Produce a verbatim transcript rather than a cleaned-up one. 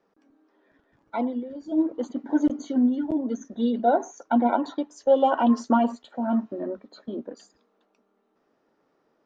Eine Lösung ist die Positionierung des Gebers an der Antriebswelle eines meist vorhandenen Getriebes.